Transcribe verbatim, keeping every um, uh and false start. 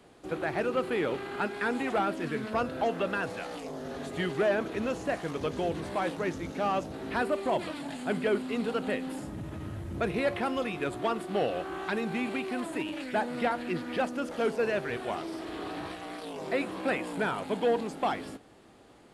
At the head of the field, and Andy Rouse is in front of the Mazda. Stu Graham, in the second of the Gordon Spice Racing cars, has a problem and goes into the pits. But here come the leaders once more, and indeed we can see that gap is just as close as ever it was. Eighth place now for Gordon Spice.